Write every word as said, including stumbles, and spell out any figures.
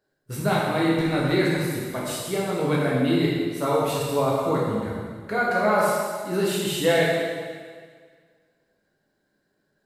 Знак моей принадлежности к почтенному в этом мире сообществу охотников как раз и защищает